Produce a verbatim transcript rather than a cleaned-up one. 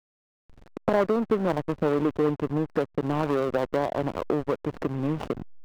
But I don't think that necessarily going to meet the scenario where there are over discrimination.